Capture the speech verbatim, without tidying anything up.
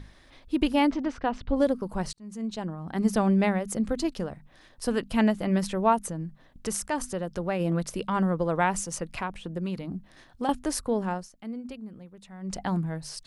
He began to discuss political questions in general and his own merits in particular, so that Kenneth and Mister Watson, disgusted at the way in which the Honorable Erastus had captured the meeting, left the schoolhouse and indignantly returned to Elmhurst.